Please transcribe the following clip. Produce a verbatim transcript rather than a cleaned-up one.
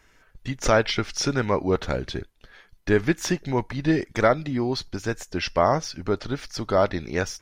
Die Zeitschrift Cinema urteilte: „Der witzig-morbide, grandios besetzte Spaß übertrifft sogar den ersten